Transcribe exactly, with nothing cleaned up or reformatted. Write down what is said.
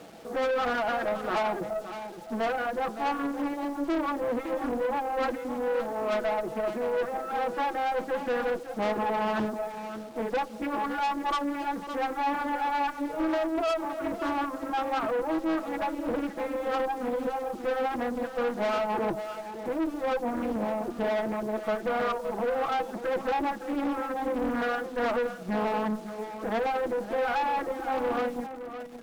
ما لكم من دونه من ولي ولا شفيع أفلا تتذكرون يدبر الأمر من السماء إلى الأرض ثم يعود إليه في يوم كان مقداره في يوم كان مقداره ألف سنة مما تعدون ذلك عالم الغيب